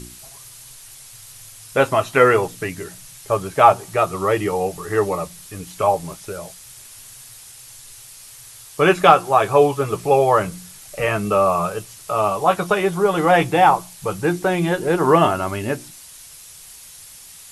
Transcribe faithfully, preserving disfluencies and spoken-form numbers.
That's my stereo speaker, because it's got, got the radio over here what I've installed myself. But it's got like holes in the floor, and and uh, it's uh, like I say, it's really ragged out. But this thing, it, it'll run. I mean, it's